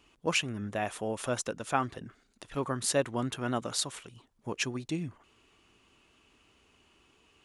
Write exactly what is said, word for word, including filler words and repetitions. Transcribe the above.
Washing them, therefore, first at the fountain, the pilgrims said one to another softly, "What shall we do?"